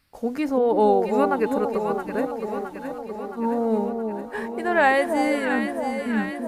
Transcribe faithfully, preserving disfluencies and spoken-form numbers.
거기서 어, 우연하게 들었던 것 같은데? 어, 이 노래 알지? 알지? 알지?